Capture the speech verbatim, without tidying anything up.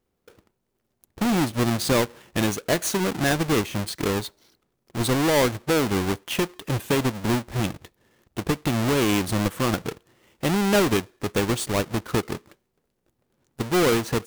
Pleased with himself and his excellent navigation skills, was a large boulder with chipped and faded blue paint, depicting waves on the front of it, and he noted that they were slightly crooked. The boys had